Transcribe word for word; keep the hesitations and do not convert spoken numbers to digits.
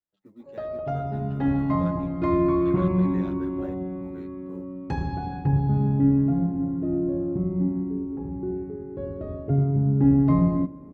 क्योंकि क्या है कि ट्रांज़िट हुआ नहीं, एना पहले आप अप्लाई करोगे तो